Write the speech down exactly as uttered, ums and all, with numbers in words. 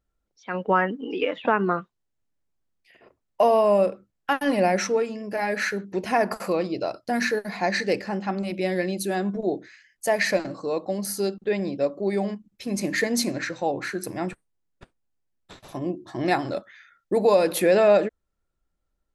相关也算吗？呃，按理来说应该是不太可以的，但是还是得看他们那边人力资源部在审核公司对你的雇佣聘请申请的时候是怎么样去衡衡量的。如果觉得